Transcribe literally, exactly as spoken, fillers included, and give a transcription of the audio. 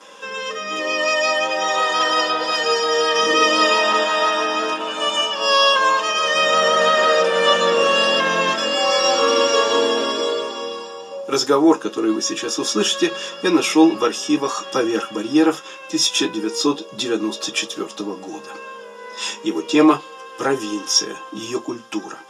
Разговор, который вы сейчас услышите, я нашел в архивах «Поверх барьеров» тысяча девятьсот девяносто четвёртого года. Его тема – провинция, ее культура.